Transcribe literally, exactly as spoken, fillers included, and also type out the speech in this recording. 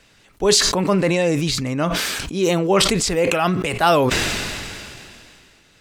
pues con contenido de Disney, ¿no? Y en Wall Street se ve que lo han petado.